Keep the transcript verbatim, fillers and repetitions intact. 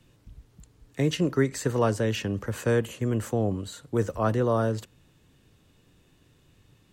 Ancient Greek civilization preferred human forms, with idealized